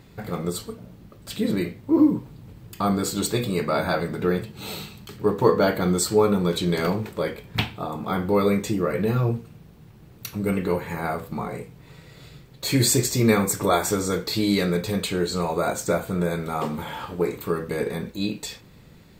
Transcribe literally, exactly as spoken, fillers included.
on this one. Excuse me. Woo! On this, just thinking about having the drink. Report back on this one and let you know. Like, um, I'm boiling tea right now. I'm gonna go have my two sixteen ounce glasses of tea and the tinctures and all that stuff, and then um, wait for a bit and eat.